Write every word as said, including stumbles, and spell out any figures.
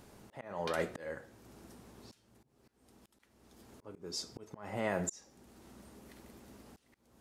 panel right there. Look at this with my hands.